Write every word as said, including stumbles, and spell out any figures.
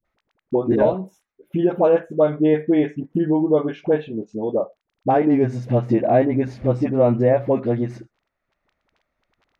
Und ja. sonst viele Verletzte beim D F B. Es gibt viel, worüber wir sprechen müssen, oder? Einiges ist passiert. Einiges ist passiert oder ein sehr erfolgreiches